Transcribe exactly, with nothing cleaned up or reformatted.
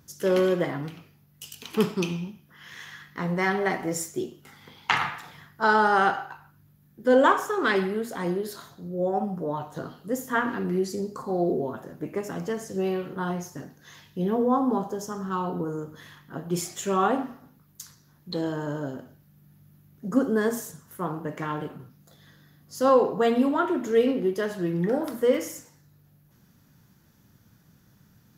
Stir them. And then let this steep. Uh, the last time I used, I used warm water. This time I'm using cold water because I just realized that, you know, warm water somehow will uh, destroy the goodness from the garlic. So when you want to drink, you just remove this